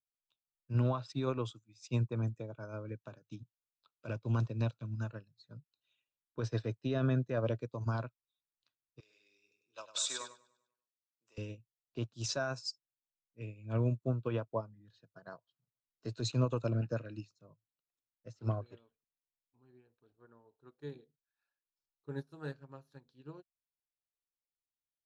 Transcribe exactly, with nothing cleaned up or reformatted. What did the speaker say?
no ha sido lo suficientemente agradable para ti, para tú mantenerte en una relación, pues efectivamente habrá que tomar eh, la opción de que quizás eh, en algún punto ya puedan vivir separados. Te estoy siendo totalmente realista, estimado Kirk. Claro, muy bien, pues bueno, creo que con esto me deja más tranquilo.